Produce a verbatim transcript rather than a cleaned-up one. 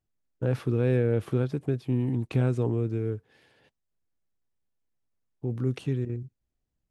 Ouais, faudrait, euh, faudrait peut-être mettre une, une case en mode euh, pour bloquer les.